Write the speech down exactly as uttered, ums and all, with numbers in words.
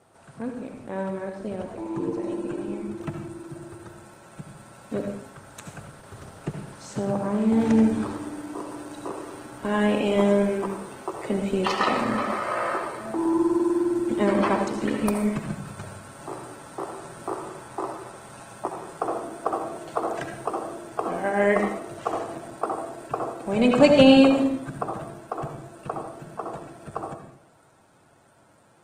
Okay, um, actually I don't think we use anything here. Yep. So I am, I am confused again. I don't have to be here. Hard. Point and clicking.